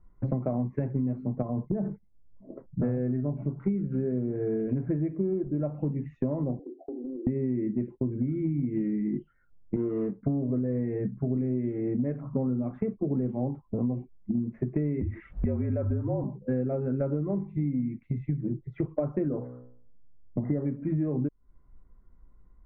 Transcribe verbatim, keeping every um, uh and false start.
neuf cent quarante-cinq mille neuf cent quarante-neuf, euh, les entreprises euh, ne faisaient que de la production, donc des, des produits et, et pour les pour les mettre dans le marché, pour les vendre. Donc, c'était, il y avait la demande, euh, la, la demande qui, qui, qui surpassait l'offre. Donc il y avait plusieurs